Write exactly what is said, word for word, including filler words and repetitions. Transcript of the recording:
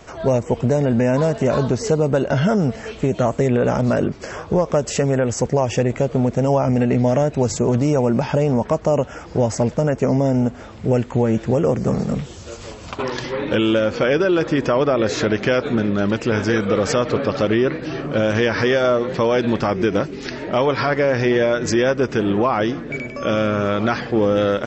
وفقدان البيانات يعد السبب الأهم في تعطيل الأعمال. وقد شمل الاستطلاع شركات متنوعة من الإمارات والسعودية والبحرين وقطر وسلطنة عمان والكويت والأردن. الفائدة التي تعود على الشركات من مثل هذه الدراسات والتقارير هي حقيقة فوائد متعددة. أول حاجة هي زيادة الوعي نحو